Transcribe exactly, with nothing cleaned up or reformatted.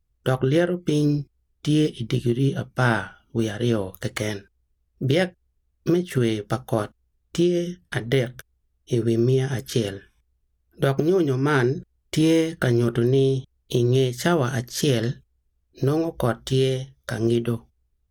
dok lyeto piny tye i digri apar wi aryo keken. Byek me cwer pa kot tye adek i wi mia acel. Dok nyonyo man tye ka nyuto ni i nge cawa acel nwongo kot tye ka ngido.